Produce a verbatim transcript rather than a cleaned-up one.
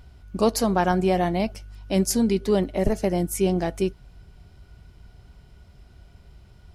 Gotzon Barandiaranek entzun dituen erreferentziengatik.